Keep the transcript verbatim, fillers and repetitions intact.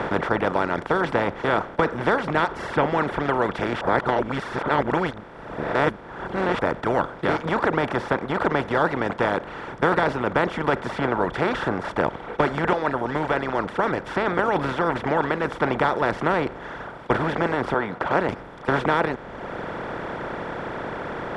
the trade deadline on Thursday. Yeah. But there's not someone from the rotation like, oh, we now what do we? That, that door. Yeah. You could make a you could make the argument that there are guys on the bench you'd like to see in the rotation still, but you don't want to remove anyone from it. Sam Merrill deserves more minutes than he got last night, but whose minutes are you cutting? There's not an